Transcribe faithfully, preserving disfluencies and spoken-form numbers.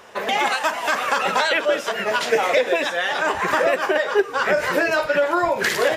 it was, it was, let's pin up in the room.